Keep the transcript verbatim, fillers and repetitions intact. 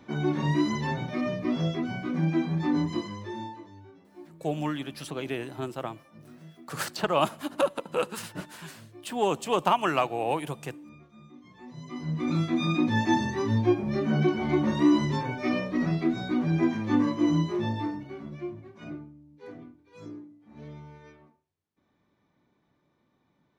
고물 이래 주소가 이래 하는 사람 그것처럼 주워 주워 담으려고 이렇게.